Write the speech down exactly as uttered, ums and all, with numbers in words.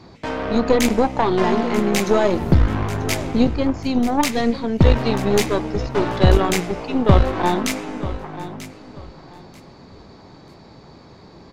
You can book online and enjoy it. You can see more than one hundred reviews of this hotel on booking dot com.